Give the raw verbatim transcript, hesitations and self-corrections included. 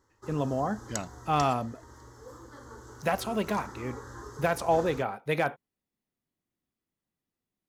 in Lemoore. Yeah. Um, that's all they got, dude. That's all they got. They got